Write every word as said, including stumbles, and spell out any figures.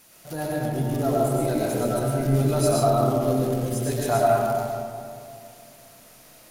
Gaztearen egitura guztiak eskatzen zituela salatu dute feministek sarea.